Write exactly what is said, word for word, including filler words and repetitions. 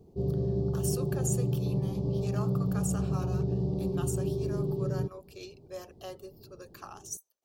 Asuka Sekine, Hiroko Kasahara, and Masahiro Kuranoki were added to the cast.